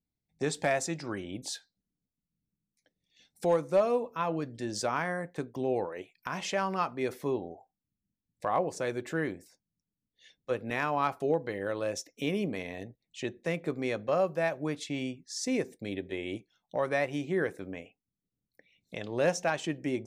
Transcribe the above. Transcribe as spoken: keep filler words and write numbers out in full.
This passage reads, "For though I would desire to glory, I shall not be a fool, for I will say the truth. But now I forbear, lest any man should think of me above that which he seeth me to be, or that he heareth of me. And lest I should be